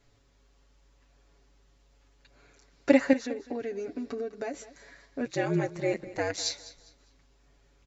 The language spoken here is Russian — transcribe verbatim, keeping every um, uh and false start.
прохожу уровень bloodbath в geometry dash